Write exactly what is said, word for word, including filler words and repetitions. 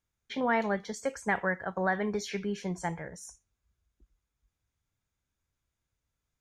nationwide logistics network of eleven distribution centers.